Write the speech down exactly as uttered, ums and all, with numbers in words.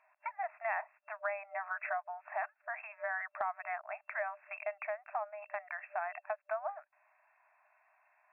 In this nest, the rain never troubles him, for he very providently drills the entrance on the underside of the limb.